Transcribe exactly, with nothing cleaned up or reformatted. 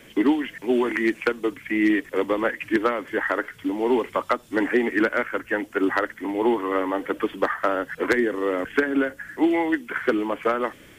الثلوج هو اللي يتسبب في ربما اكتظاظ في حركة المرور فقط. من حين إلى آخر كانت حركة المرور معناتها تصبح غير سهلة ويدخل المصالح